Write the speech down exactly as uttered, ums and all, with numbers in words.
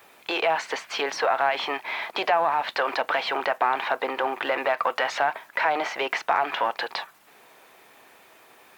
ihr erstes Ziel zu erreichen, die dauerhafte Unterbrechung der Bahnverbindung Lemberg-Odessa, keineswegs beantwortet.